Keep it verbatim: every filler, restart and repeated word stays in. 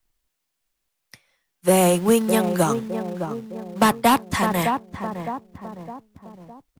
Về nguyên nhân gần Baghdad Thana.